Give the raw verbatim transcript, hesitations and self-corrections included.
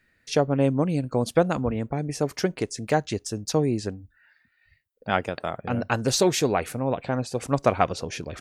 job and earn money and go and spend that money and buy myself trinkets and gadgets and toys and I get that, yeah. and and the social life and all that kind of stuff. Not that I have a social life.